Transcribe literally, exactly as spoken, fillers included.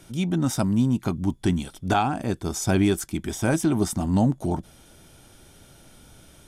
Гиббена сомнений как будто нет. Да, это советский писатель, в основном корпус.